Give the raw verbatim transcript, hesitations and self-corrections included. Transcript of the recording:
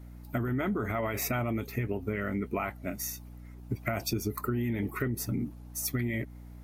I remember how I sat on the table there in the blackness, with patches of green and crimson swinging